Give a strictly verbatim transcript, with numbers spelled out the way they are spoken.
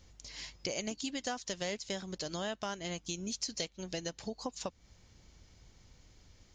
Der Energiebedarf der Welt wäre mit erneuerbaren Energien nicht zu decken, wenn der Pro-Kopf-Verbrauch